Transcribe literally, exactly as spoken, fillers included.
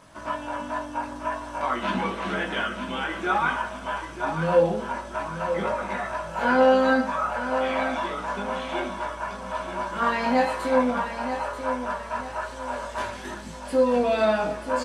Are you a friend of my dog? No. Go ahead. Uh, uh, I have to, I have to, I have to, to, uh, to